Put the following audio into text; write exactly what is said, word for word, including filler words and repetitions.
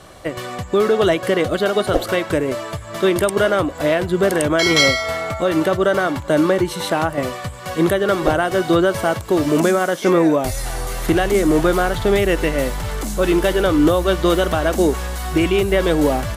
वो वीडियो को लाइक करें और चैनल को सब्सक्राइब करें। तो इनका पूरा नाम अयान जुबैर रहमानी है और इनका पूरा नाम तन्मय ऋषि शाह है। इनका जन्म बारह अगस्त दो हज़ार सात को मुंबई महाराष्ट्र में हुआ। फिलहाल ये मुंबई महाराष्ट्र में ही रहते हैं और इनका जन्म नौ अगस्त दो हज़ार बारह को दिल्ली इंडिया में हुआ।